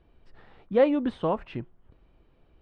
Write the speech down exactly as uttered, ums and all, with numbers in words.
E a Ubisoft